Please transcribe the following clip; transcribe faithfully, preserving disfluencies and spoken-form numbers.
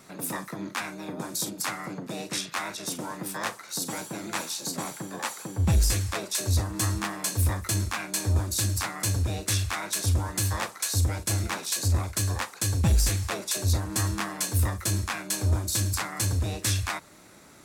And fuck 'em and they want some time, bitch. I just wanna fuck, spread them bitches like a book. Basic bitches on my mind. Fuck 'em and they want some time, bitch. I just wanna fuck, spread them bitches like a book. Basic bitches on my mind. Fuck 'em and they want some time, bitch. I